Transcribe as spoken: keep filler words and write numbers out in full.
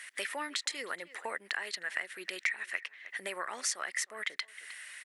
They formed, too, an important item of everyday traffic, and they were also exported.